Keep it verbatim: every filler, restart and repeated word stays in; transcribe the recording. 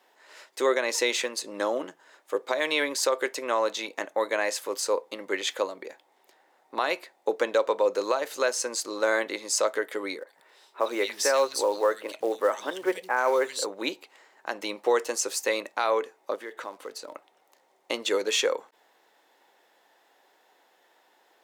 Two organizations known for pioneering soccer technology and organized futsal in British Columbia. Mike opened up about the life lessons learned in his soccer career, how he excels while working over one hundred hours a week, and the importance of staying out of your comfort zone. Enjoy the show.